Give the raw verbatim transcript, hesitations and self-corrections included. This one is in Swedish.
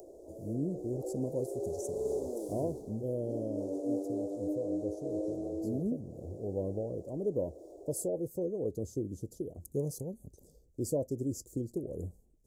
Mm, det är som har varit lite intressant. Ja, mm. eh, till att införa börsåret mm. och vad har varit. Ja, men det är bra. Vad sa vi förra året om tjugo tjugotre? Ja, vad sa vi egentligen? Vi sa att det är ett riskfyllt år.